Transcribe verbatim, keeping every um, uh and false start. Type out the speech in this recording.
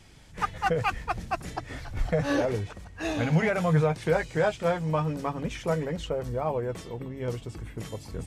Ehrlich. Meine Mutti hat immer gesagt, Quer, Querstreifen machen, machen nicht Schlangen, Längsstreifen, ja, aber jetzt irgendwie habe ich das Gefühl trotzdem.